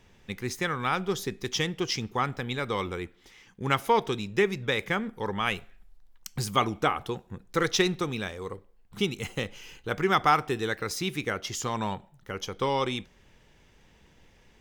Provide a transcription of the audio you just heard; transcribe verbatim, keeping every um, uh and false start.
Cristiano Ronaldo settecentocinquantamila dollari. Una foto di David Beckham, ormai svalutato, trecentomila euro. Quindi eh, la prima parte della classifica ci sono calciatori,